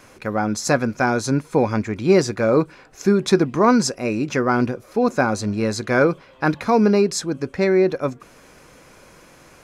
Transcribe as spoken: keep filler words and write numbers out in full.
around seven thousand four hundred years ago, through to the Bronze Age around four thousand years ago, and culminates with the period of